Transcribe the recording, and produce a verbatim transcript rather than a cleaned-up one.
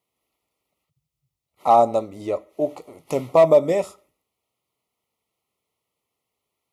Ah non, mais il y a aucun... T'aimes pas ma mère?